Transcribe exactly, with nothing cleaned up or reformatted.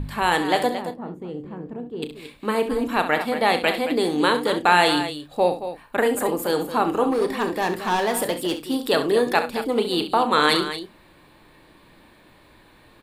ฐานและก็จะความเสี่ยงทางธุรกิจไม่ให้พึ่งพาประเทศใดประเทศหนึ่งมากเกินไป หก. เร่งส่งเสริมความร่วมมือทางการค้าและเศรษฐกิจที่เกี่ยวเนื่องกับเทคโนโลยีเป้าหมาย